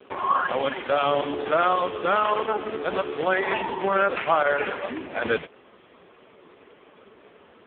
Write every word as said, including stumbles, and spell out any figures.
I went down, down, down, and the flames went higher, and it